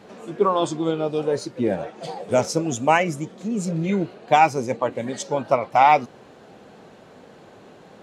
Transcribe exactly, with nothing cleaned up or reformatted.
E para o nosso governador Darcy Piana. Já somos mais de quinze mil casas e apartamentos contratados.